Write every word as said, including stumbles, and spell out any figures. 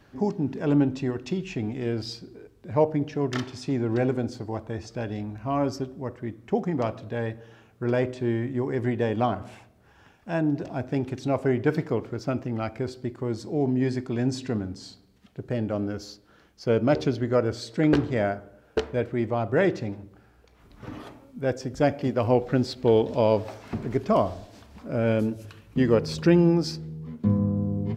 important element to your teaching is helping children to see the relevance of what they're studying. How is it what we're talking about today relate to your everyday life? And I think it's not very difficult with something like this because all musical instruments depend on this. So much as we got a string here that we're vibrating, that's exactly the whole principle of the guitar. Um, you got strings,